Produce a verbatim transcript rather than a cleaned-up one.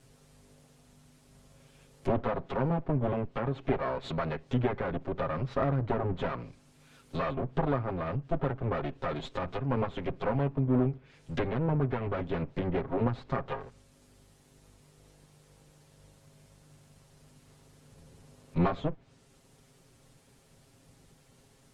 Putar troma penggulung per spiral sebanyak tiga kali putaran searah jarum jam. Lalu perlahan-lahan putar kembali tali starter memasuki tromol penggulung dengan memegang bagian pinggir rumah starter. Masuk.